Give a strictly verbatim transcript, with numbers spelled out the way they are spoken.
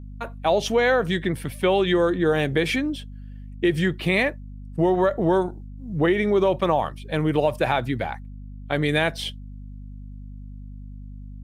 elsewhere, if you can fulfill your your ambitions. If you can't, we're we're waiting with open arms, and we'd love to have you back. I mean, that's